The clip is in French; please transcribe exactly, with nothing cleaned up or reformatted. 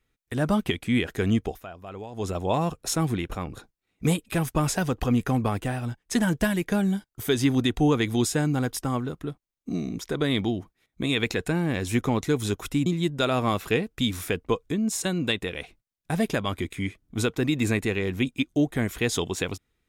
La Banque Q est reconnue pour faire valoir vos avoirs sans vous les prendre. Mais quand vous pensez à votre premier compte bancaire, tu sais, dans le temps à l'école, là, vous faisiez vos dépôts avec vos scènes dans la petite enveloppe. Là. Hum, c'était bien beau. Mais avec le temps, ce vieux compte-là vous a coûté des milliers de dollars en frais, puis vous ne faites pas une scène d'intérêt. Avec la Banque Q, vous obtenez des intérêts élevés et aucun frais sur vos services.